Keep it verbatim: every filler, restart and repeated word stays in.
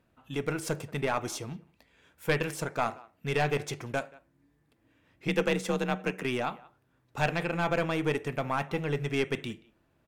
Liberal സഖ്യത്തിന്റെ ആവശ്യം federal സർക്കാർ നിരാകരിച്ചിട്ടുണ്ട്. ഹിതപരിശോധനാ പ്രക്രിയ, ഭരണഘടനാപരമായി വരുത്തേണ്ട മാറ്റങ്ങൾ എന്നിവയെപ്പറ്റി